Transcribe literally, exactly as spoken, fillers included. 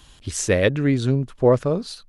he said, resumed Porthos.